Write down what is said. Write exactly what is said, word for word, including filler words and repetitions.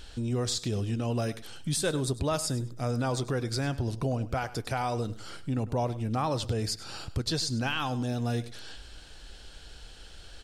your skill, you know, like you said, it was a blessing, uh, and that was a great example of going back to Cal and, you know, broaden your knowledge base. But just now, man, like